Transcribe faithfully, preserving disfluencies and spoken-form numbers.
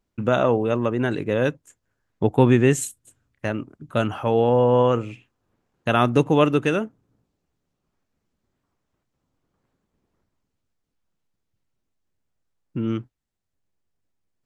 بقى ويلا بينا الإجابات وكوبي بيست. كان كان حوار. كان عندكم برضو كده؟ امم.